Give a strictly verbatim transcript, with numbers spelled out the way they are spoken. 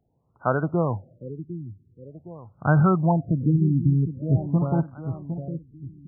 How did it go? How did it go? How did it go? I heard once again the, the simple, the simple